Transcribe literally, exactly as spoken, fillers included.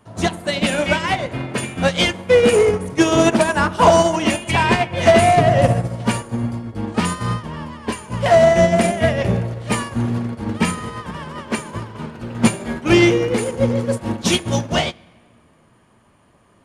Just ain't right. It feels good when I hold you tight. Yeah. Yeah. Please keep away.